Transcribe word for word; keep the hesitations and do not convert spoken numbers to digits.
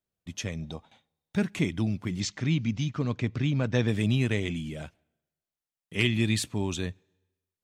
dicendo: «Perché dunque gli scribi dicono che prima deve venire Elia?» Egli rispose: